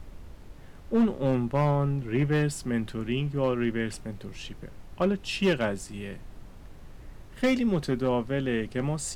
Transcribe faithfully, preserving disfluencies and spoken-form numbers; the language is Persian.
اون عنوان ریورس منتورینگ یا ریورس منتورشیپه. حالا چیه قضیه؟ خیلی متداوله که ما